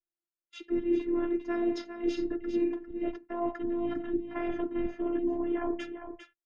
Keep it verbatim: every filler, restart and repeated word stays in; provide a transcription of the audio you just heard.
Spiritualiteit is een begrip dat elke eigen invulling oanjouwt.